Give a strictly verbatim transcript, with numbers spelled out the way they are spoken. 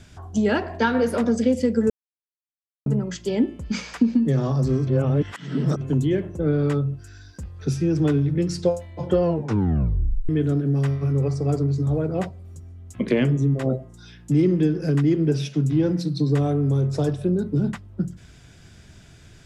Dirk, damit ist auch das Rätsel gelöst. Verbindung stehen. Ja, also ja, ich bin Dirk. Äh, Christine ist meine Lieblingstochter. Ich nehme mir dann immer eine Rösterei so ein bisschen Arbeit ab. Okay. Wenn sie mal neben, de, äh, neben des Studierens sozusagen mal Zeit findet. Ne?